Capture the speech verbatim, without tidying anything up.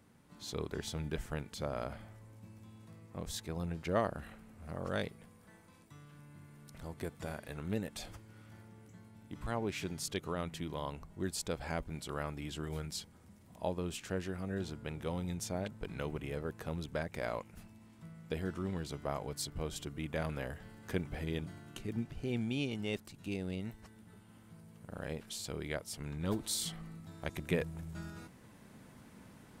So there's some different, uh, oh, skill in a jar. All right. I'll get that in a minute. You probably shouldn't stick around too long. Weird stuff happens around these ruins. All those treasure hunters have been going inside, but nobody ever comes back out. They heard rumors about what's supposed to be down there. Couldn't pay in, couldn't pay me enough to go in. All right, so we got some notes. I could get